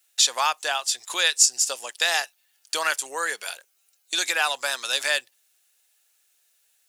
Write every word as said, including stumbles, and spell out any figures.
of opt-outs and quits and stuff like that, don't have to worry about it. You look at Alabama, they've had